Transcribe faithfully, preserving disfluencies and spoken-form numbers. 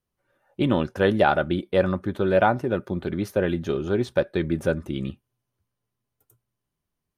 Inoltre gli arabi erano più tolleranti dal punto di vista religioso rispetto ai bizantini.